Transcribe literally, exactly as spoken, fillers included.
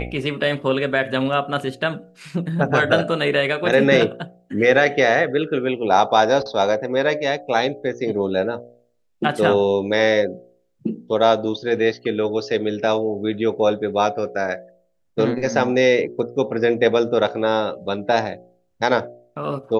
किसी भी टाइम खोल के बैठ जाऊंगा अपना सिस्टम। बर्डन तो नहीं रहेगा कुछ। अरे नहीं, मेरा क्या है, बिल्कुल बिल्कुल आप आ जाओ, स्वागत है। मेरा क्या है, क्लाइंट फेसिंग रोल है ना, अच्छा। तो मैं थोड़ा दूसरे देश के लोगों से मिलता हूँ, वीडियो कॉल पे बात होता है, तो हम्म उनके हम्म। सामने खुद को प्रेजेंटेबल तो रखना बनता है है ना। ओह, तो